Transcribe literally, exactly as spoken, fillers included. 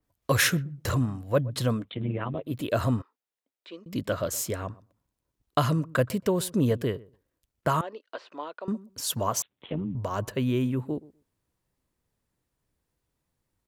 अशुद्धं वज्रं चिनुयाम इति अहं चिन्तितः स्याम्। अहं कथितोऽस्मि यत् तानि अस्माकं स्वास्थ्यं बाधयेयुः।